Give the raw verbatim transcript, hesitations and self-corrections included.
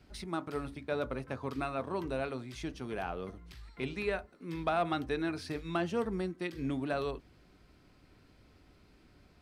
máxima pronosticada para esta jornada rondará los dieciocho grados. El día va a mantenerse mayormente nublado